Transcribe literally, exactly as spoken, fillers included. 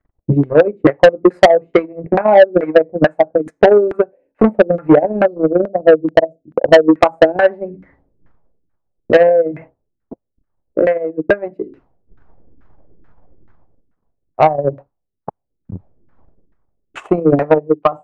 de noite é quando o pessoal chega em casa e vai conversar com a esposa, vão fazer uma viagem, né? vai, de, vai de passagem. É, é exatamente isso. Ah, é. Sim, aí vai ver passagem.